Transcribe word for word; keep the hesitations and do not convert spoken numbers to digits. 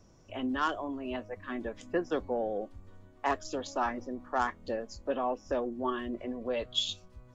and not only as a kind of physical exercise and practice, but also one in which